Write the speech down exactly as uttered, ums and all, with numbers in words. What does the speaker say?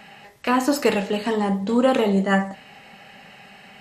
Casos que reflejan la dura realidad.